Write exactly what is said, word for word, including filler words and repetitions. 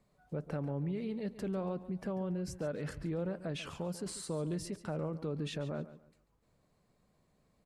و تمامی این اطلاعات می توانست در اختیار اشخاص ثالثی قرار داده شود.